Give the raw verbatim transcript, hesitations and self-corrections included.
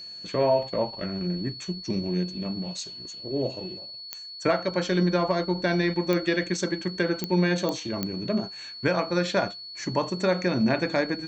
Çok çok önemli. Türk Cumhuriyeti'nden bahsediyoruz. Allah Allah. Trakya'Paşalı Müdafaa Hukuk Derneği burada gerekirse bir Türk devleti kurmaya çalışacağım diyordu değil mi? Ve arkadaşlar şu Batı Trakya'nın nerede kaybedildiğini